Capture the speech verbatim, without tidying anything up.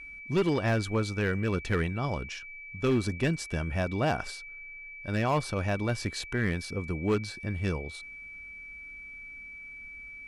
Little as was their military knowledge, those against them had less, and they also had less experience of the woods and hills.